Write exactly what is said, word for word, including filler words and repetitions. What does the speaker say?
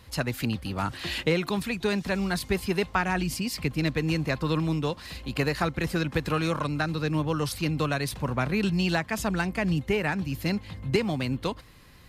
definitiva. El conflicto entra en una especie de parálisis que tiene pendiente a todo el mundo y que deja el precio del petróleo rondando de nuevo los cien dólares por barril. Ni la Casa Blanca ni Teherán dicen, de momento,